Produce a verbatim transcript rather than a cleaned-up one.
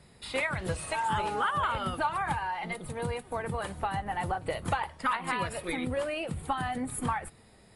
Share in the sixties. I love Zara, and it's really affordable and fun, and I loved it. But Talk I have some really fun, smart